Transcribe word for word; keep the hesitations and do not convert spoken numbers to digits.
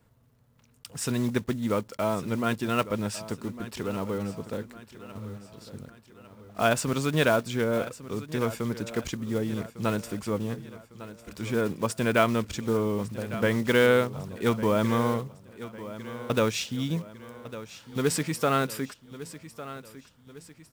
se není kde podívat a normálně ti nenapadne si to koupit třeba na Obajo nebo tak. A já jsem rozhodně rád, že tyhle filmy teďka přibývají na Netflix hlavně, protože vlastně nedávno přibyl Banger, Il Bohemo a další. Nově se chystá na Netflix.